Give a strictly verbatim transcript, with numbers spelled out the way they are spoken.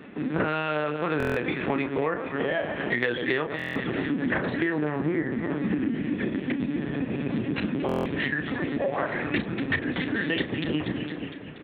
Uh, what is it, B twenty-four? Yeah. You guys feel? Got steel down here. sixteen.